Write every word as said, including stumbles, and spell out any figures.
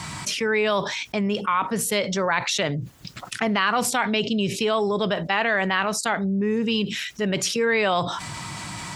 material in the opposite direction. And that'll start making you feel a little bit better. And that'll start moving the material